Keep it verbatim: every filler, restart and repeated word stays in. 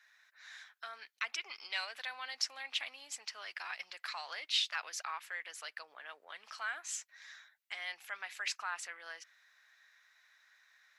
Um, I didn't know that I wanted to learn Chinese until I got into college. That was offered as like a one oh one class. And from my first class, I realized